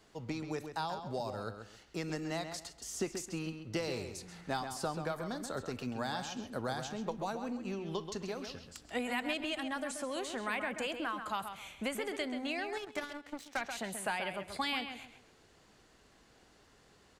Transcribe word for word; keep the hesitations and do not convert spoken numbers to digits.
will be without water in the next sixty days. Now, some governments are thinking ration, uh, rationing, but why wouldn't you look to the oceans? I mean, that may be another solution, right? Our Dave Malkoff visited the nearly done construction site of a plant